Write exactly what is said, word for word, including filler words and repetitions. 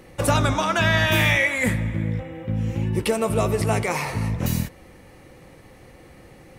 Time and money. Your kind of love is like a